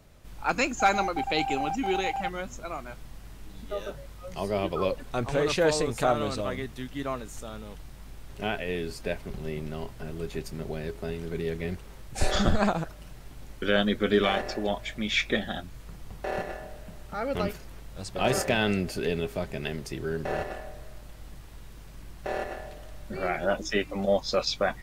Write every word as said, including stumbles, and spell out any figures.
I think Sign might be faking. Was he really at cameras? I don't know. Yeah. I'll go have a look. I'm pretty sure I've seen cameras on. If I get Dookie on his Sign up. That is definitely not a legitimate way of playing the video game. Would anybody like to watch me scan? I would like. I scanned in a fucking empty room, bro. Right, that's even more suspect.